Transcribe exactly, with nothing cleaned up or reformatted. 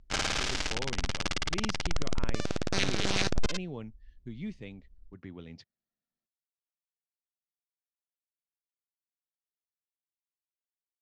It's a boring job. Please keep your eyes and ears for anyone who you think would be willing to.